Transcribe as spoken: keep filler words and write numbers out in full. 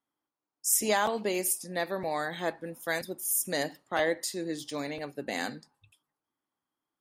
Seattle-based Nevermore had been friends with Smith prior to his joining of the band.